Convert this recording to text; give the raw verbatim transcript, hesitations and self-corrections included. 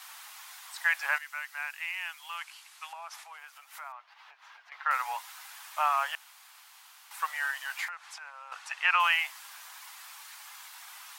It's great to have you back, Matt. And look, the lost boy has been found. It's, it's incredible. Uh, yeah, from your, your trip to, to Italy,